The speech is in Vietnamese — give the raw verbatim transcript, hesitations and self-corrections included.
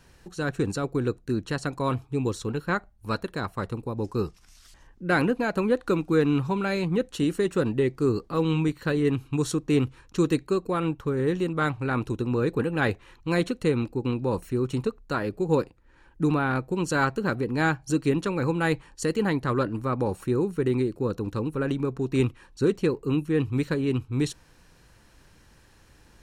quốc gia chuyển giao quyền lực từ cha sang con như một số nước khác và tất cả phải thông qua bầu cử. Đảng nước Nga Thống nhất cầm quyền hôm nay nhất trí phê chuẩn đề cử ông Mikhail Mishustin, Chủ tịch Cơ quan Thuế Liên bang làm Thủ tướng mới của nước này, ngay trước thềm cuộc bỏ phiếu chính thức tại Quốc hội. Duma Quốc gia tức Hạ viện Nga dự kiến trong ngày hôm nay sẽ tiến hành thảo luận và bỏ phiếu về đề nghị của Tổng thống Vladimir Putin giới thiệu ứng viên Mikhail Mishustin.